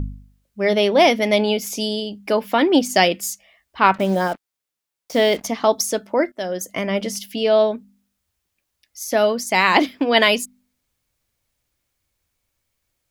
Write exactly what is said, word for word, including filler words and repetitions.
where they live. And then you see GoFundMe sites popping up to, to help support those. And I just feel so sad when I